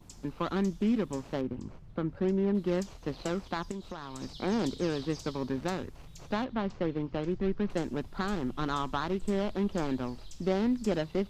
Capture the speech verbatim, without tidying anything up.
And for unbeatable savings, from premium gifts to show-stopping flowers and irresistible desserts. Start by saving thirty-three percent with Prime on all body care and candles. Then get a fifty